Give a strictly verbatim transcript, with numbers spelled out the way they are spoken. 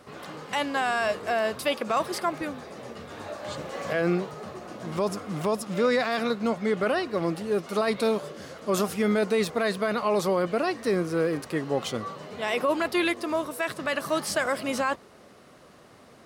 En uh, uh, twee keer Belgisch kampioen. En wat, wat wil je eigenlijk nog meer bereiken? Want het lijkt toch alsof je met deze prijs bijna alles al hebt bereikt in het, in het kickboksen. Ja, ik hoop natuurlijk te mogen vechten bij de grootste organisatie.